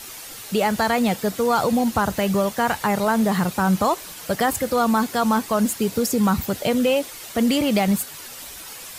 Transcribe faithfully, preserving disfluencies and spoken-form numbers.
Di antaranya Ketua Umum Partai Golkar Airlangga Hartanto, bekas Ketua Mahkamah Konstitusi Mahfud M D, pendiri dan